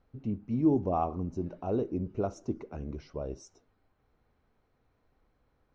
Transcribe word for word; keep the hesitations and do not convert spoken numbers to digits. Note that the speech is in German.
Die Biowaren sind alle in Plastik eingeschweißt.